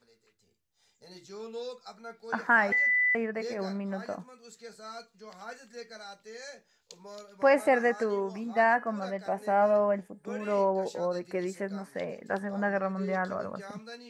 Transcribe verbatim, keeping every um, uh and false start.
लेते थे। यानी जो लोग अपना कोई ir de que un minuto. Puede ser de tu vida, como del pasado, el futuro, o de que dices, no sé, la Segunda Guerra Mundial o algo así.